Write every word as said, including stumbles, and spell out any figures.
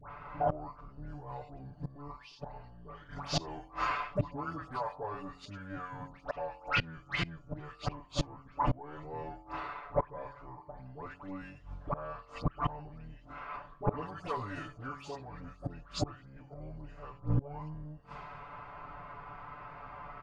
More of the new album works Sunday. So we're going to drop by the studio to talk to the experts for J-Lo about her unlikely path to comedy. But let me tell you, if you're someone who thinks that you only have one